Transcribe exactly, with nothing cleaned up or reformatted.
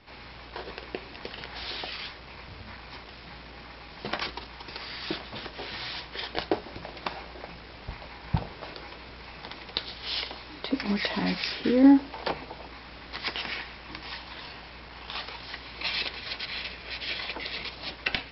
Two more tags here.